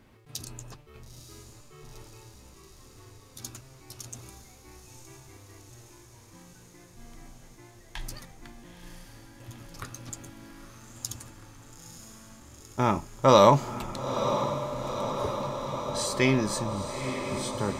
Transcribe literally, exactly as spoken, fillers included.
Oh, hello. Stain is in start.